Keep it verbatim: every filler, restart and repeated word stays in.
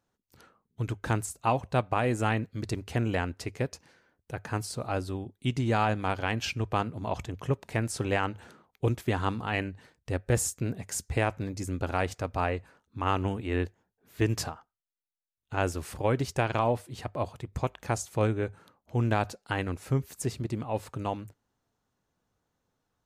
Und du kannst auch dabei sein mit dem Kennenlernticket. Da kannst du also ideal mal reinschnuppern, um auch den Club kennenzulernen. Und wir haben einen der besten Experten in diesem Bereich dabei, Manuel Winter. Also freu dich darauf. Ich habe auch die Podcast-Folge hunderteinundfünfzig mit ihm aufgenommen.